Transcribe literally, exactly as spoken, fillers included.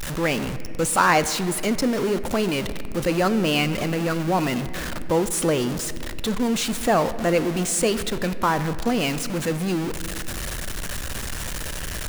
bring. Besides, she was intimately acquainted with a young man and a young woman, both slaves, to whom she felt that it would be safe to confide her plans with a view